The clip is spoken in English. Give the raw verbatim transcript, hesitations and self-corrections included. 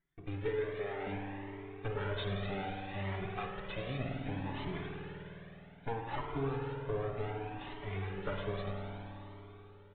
to be very, very imaginative and obtain information. There are a couple of organs and vessels